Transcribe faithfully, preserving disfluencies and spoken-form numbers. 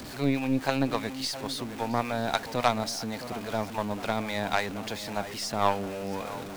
unikalnego w jakiś sposób, bo mamy aktora na scenie, który gra w monodramie, a jednocześnie napisał